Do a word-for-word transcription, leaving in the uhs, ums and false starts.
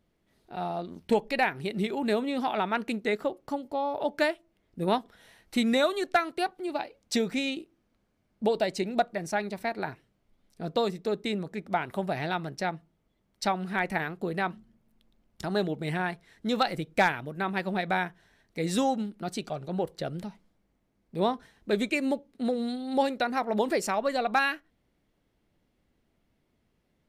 uh, thuộc cái đảng hiện hữu nếu như họ làm ăn kinh tế không, không có ok, đúng không? Thì nếu như tăng tiếp như vậy, trừ khi Bộ Tài chính bật đèn xanh cho Fed làm, uh, tôi thì tôi tin một kịch bản không phẩy hai mươi lăm phần trăm trong hai tháng cuối năm, tháng mười một, mười hai. Như vậy thì cả một năm hai không hai ba, cái zoom nó chỉ còn có một chấm thôi, đúng không? Bởi vì cái mục, mục, mô hình toán học là bốn phẩy sáu, bây giờ là ba.